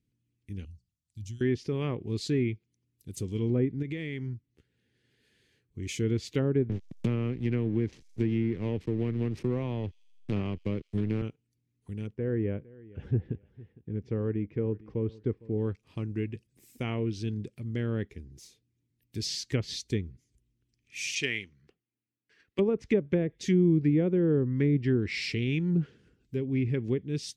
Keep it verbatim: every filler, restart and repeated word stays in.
you know, the jury is still out. We'll see. It's a little late in the game. We should have started, uh, you know, with the all for one, one for all, uh, but we're not. We're not there yet, and it's already killed close to four hundred thousand Americans. Disgusting. Shame. But let's get back to the other major shame that we have witnessed